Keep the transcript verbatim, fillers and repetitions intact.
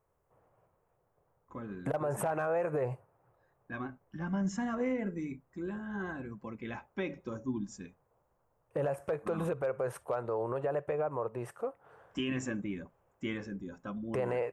¿Cuál, La cuál sería? manzana verde. La, ma- la manzana verde, claro, porque el aspecto es dulce. El aspecto luce, No, pero pues cuando uno ya le pega el mordisco, tiene sentido, tiene sentido, está muy bueno. tiene,